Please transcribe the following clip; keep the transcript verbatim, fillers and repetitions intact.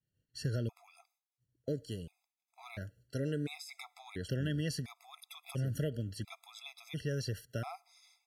Σε γαλοπούλα. Οκ. Okay. Ωραία. Τρώνε μία Σιγκαπούρη. Τρώνε μία Σιγκαπούρη των ανθρώπων της Σιγκαπούρης, λέει, το δύο χιλιάδες επτά